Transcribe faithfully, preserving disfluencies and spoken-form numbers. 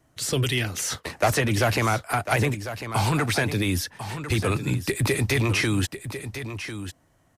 to somebody else. That's it, exactly, Matt. I, I think exactly, Matt. one hundred percent of these people d- d- didn't choose, d- didn't choose.